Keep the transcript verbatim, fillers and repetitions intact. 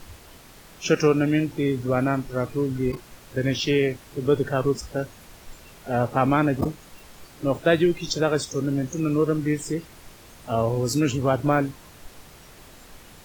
ښه ټورنمنټ دی، ځوانان پرې راټول دي، د نشې د بدو کارو څخه په امانه دي. نو خدای دې وکړي چې دغسې ټورنمنټونه نور هم ډېر شي او زموږ هېوادمال